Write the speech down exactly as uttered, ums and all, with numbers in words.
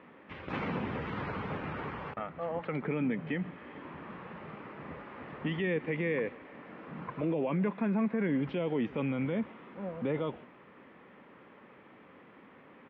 아, 어. 좀 그런 느낌? 이게 되게 뭔가 완벽한 상태를 유지하고 있었는데 어. 내가